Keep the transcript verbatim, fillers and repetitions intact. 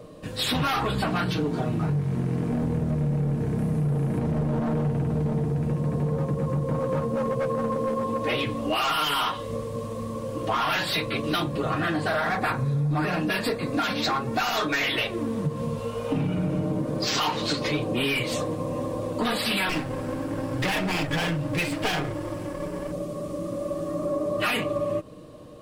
सुबह को सफर शुरू करूंगा। वाह, बाहर से कितना पुराना नजर आ रहा था मगर अंदर से कितना शानदार महल है। साफ सुथरी मेज, कुर्सियां, गर्मा गर्म बिस्तर।